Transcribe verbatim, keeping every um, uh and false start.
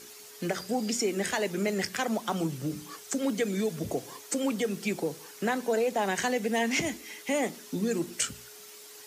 ndax boo gisee ni xale bi mel ni xar mu amul buum fu mu jëm yóbbu ko fu mu jëm kii ko naan ko reetaana xale bi naan he he wérut